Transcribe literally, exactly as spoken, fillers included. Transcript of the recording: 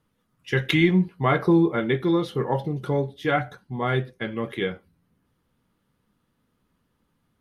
Joaquin, Michael and Nicholas were often called Jack, Mike and Nokia.